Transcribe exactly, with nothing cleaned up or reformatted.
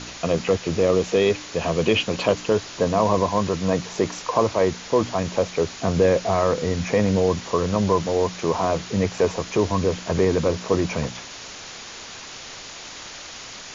and I've directed the R S A. They have additional testers. They now have one hundred ninety-six qualified full-time testers, and they are in training mode for a number more to have in excess of two hundred available fully trained.